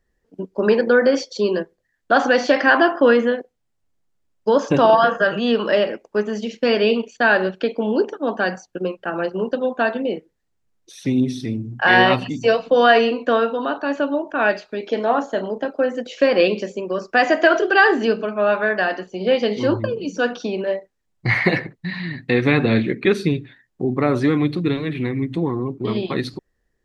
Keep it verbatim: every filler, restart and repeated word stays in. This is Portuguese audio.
Comida nordestina. Nossa, mas tinha cada coisa gostosa ali, é, coisas diferentes, sabe? Eu fiquei com muita vontade de experimentar, mas muita vontade mesmo. Sim, sim. Eu Aí, acho se que eu for aí, então eu vou matar essa vontade, porque, nossa, é muita coisa diferente, assim, gosto. Parece até outro Brasil, pra falar a verdade, assim. Gente, a gente não tem isso aqui, né? é verdade. É porque assim, o Brasil é muito grande, né? Muito amplo, é um país